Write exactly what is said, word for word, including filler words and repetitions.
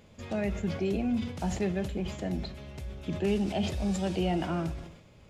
zu dem, was wir wirklich sind. Die bilden echt unsere D N A.